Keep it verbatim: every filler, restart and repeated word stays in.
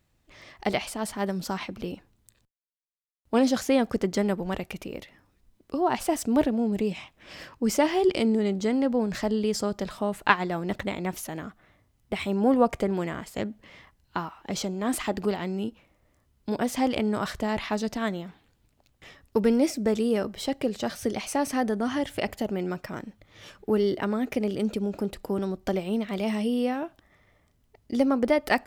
الإحساس هذا مصاحب لي، وأنا شخصيا كنت أتجنبه مرة كتير. هو إحساس مرة مو مريح، وسهل إنه نتجنبه ونخلي صوت الخوف أعلى ونقنع نفسنا دحين مو الوقت المناسب، آه إيش الناس حتقول عني، مو أسهل إنه أختار حاجة تانية. وبالنسبة لي وبشكل شخصي الإحساس هذا ظهر في أكتر من مكان، والأماكن اللي أنت ممكن تكونوا مطلعين عليها هي لما بدأت